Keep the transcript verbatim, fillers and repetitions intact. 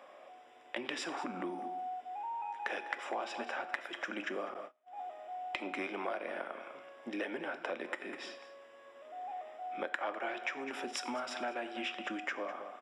እንደ ሰው ሁሉ ከቅፏ ስለታቀፈችው ልጇ ድንግል ማርያም ለምን አታለቅስ? መቃብራቸውን ፈጽማ ስላላየሽ ልጆቿ